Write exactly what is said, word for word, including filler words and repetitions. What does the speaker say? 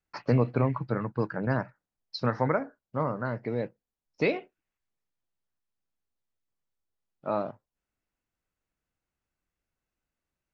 Ah, tengo tronco, pero no puedo caminar. ¿Es una alfombra? No, nada que ver. ¿Sí? Ah,